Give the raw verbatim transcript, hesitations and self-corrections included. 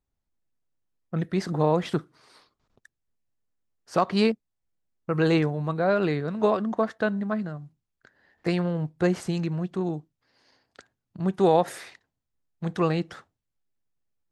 One Piece gosto. Só que eu leio, o mangá eu leio. Eu não, go não gosto tanto demais, não. Tem um pacing muito, muito off, muito lento.